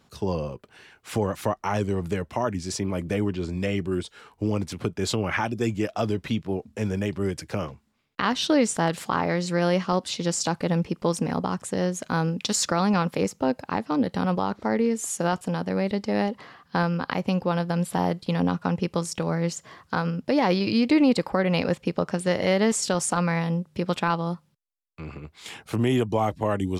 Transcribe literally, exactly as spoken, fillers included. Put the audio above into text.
club for for either of their parties. It seemed like they were just neighbors who wanted to put this on. How did they get other people in the neighborhood to come? Ashley said flyers really helped. She just stuck it in people's mailboxes. Um, just scrolling on Facebook, I found a ton of block parties, so that's another way to do it. Um, I think one of them said, you know, knock on people's doors. Um, but yeah, you, you do need to coordinate with people because it, it is still summer and people travel. Mm-hmm. For me, the block party was